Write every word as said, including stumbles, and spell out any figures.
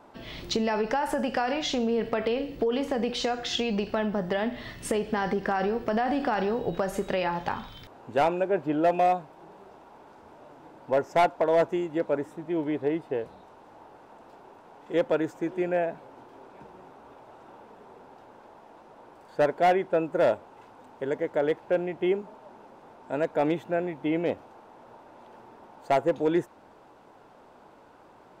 जिला विकास अधिकारी श्री मिहिर पटेल, पोलीस अधीक्षक श्री दीपन भद्रन सहितना अधिकारीओ पदाधिकारीओ उपस्थित रह्या हता। जामनगर जिल्ला में वरसाद पड़वाथी जे परिस्थिति ऊभी थई छे ए परिस्थिति ने सरकारी तंत्र एटले के कलेक्टरनी टीम अने कमिश्नरनी टीमे साथे पोलीस